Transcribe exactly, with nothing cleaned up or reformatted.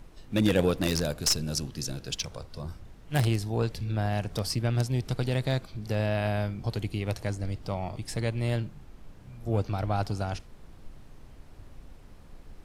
Mennyire volt nehéz elköszönni az U tizenötös csapattól? Nehéz volt, mert a szívemhez nőttek a gyerekek, de hatodik évet kezdem itt a X-Szegednél. Volt már változás.